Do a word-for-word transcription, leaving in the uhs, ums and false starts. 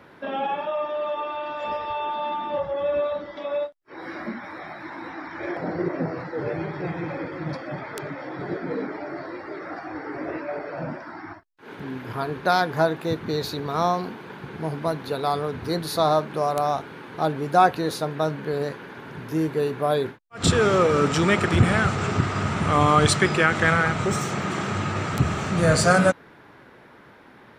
घंटा घर के पेश इमाम मोहम्मद जलालुद्दीन साहब द्वारा अलविदा के संबंध में दी गई बाइट। आज जुमे के दिन है, इस पे क्या कहना है आपको? जैसा